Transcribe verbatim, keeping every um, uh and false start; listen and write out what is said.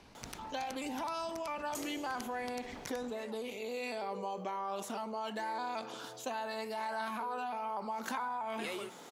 That these hoes wanna be my friend, cause at the end I'm a boss, I'm a dog. So they gotta holler on my car. Yeah,